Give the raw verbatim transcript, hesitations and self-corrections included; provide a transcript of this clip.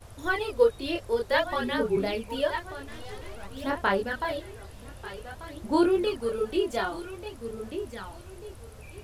ଘଣେ ଗୋଟିଏ ଓଦା କନା ଗୁଡ଼ାଇ ଦିଅ, ରକ୍ଷା ପାଇବା ପାଇଁ ଗୁରୁଣ୍ଡି ଗୁରୁଣ୍ଡି ଯାଅ।